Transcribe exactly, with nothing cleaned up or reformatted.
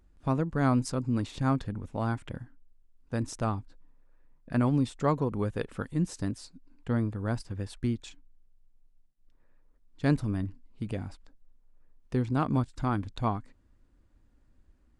Father Brown suddenly shouted with laughter, then stopped, and only struggled with it for instants during the rest of his speech. "Gentlemen," he gasped, "there's not much time to talk.